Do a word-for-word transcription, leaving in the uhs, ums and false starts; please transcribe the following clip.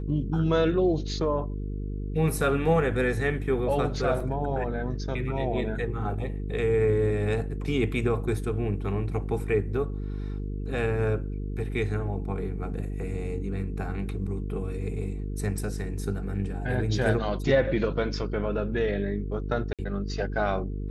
un, un merluzzo Un salmone, per esempio, che ho o un fatto la salmone, un che non è salmone. niente male, eh, tiepido a questo punto, non troppo freddo, eh, perché sennò poi, vabbè, eh, diventa anche brutto e senza senso da mangiare. Eh, Quindi te cioè, lo no, consiglio. tiepido penso che vada bene, l'importante è che non sia caldo.